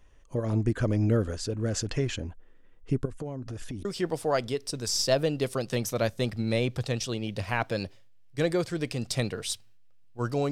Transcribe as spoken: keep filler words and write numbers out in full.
or on becoming nervous at recitation, he performed the feat. Here before I get to the seven different things that I think may potentially need to happen, I'm going to go through the contenders. We're going